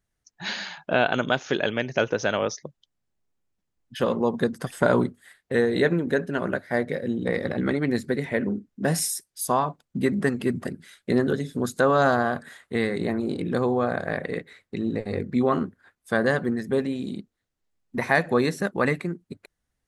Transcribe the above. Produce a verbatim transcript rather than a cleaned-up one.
آه، انا مقفل الماني ثالثه ثانوي اصلا. ما شاء الله بجد تحفة قوي. آه، يا ابني بجد انا اقول لك حاجة، ال- الالماني بالنسبة لي حلو بس صعب جدا جدا. يعني انا دلوقتي في مستوى آه، يعني اللي هو البي واحد، فده بالنسبة لي دي حاجة كويسة، ولكن